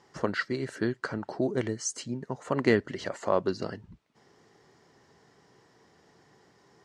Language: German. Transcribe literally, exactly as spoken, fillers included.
Von Schwefel kann Coelestin auch von gelblicher Farbe sein.